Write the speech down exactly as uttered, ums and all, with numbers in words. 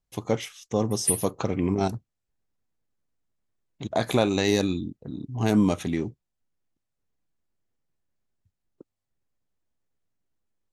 بفكرش في فطار، بس بفكر ان انا الاكله اللي هي ال- المهمه في اليوم.